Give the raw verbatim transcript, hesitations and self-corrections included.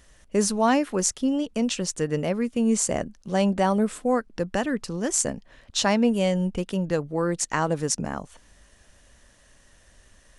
His wife was keenly interested in everything he said, laying down her fork the better to listen, chiming in, taking the words out of his mouth.